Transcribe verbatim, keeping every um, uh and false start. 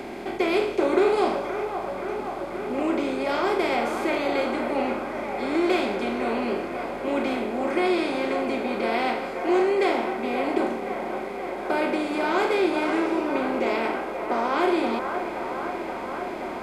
தொடுவோம். முடியாத செயல் எதுவும் இல்லை என்னும் முடி உரையை எழுந்துவிட முந்த வேண்டும். படியாத எதுவும் இந்த பாரில்